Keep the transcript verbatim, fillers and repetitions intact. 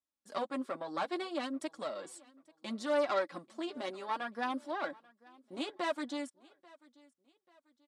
is open from eleven a m to close. Enjoy our complete menu on our ground floor. Need beverages?